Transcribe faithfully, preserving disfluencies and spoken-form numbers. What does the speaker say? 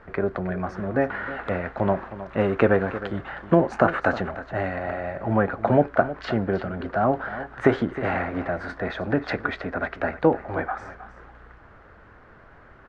いけると思いますので、えー、この、えー、池部楽器のスタッフたちの、えー、思いがこもったチーンビルドのギターをぜひ、えー、ギターズステーションでチェックしていただきたいと思います。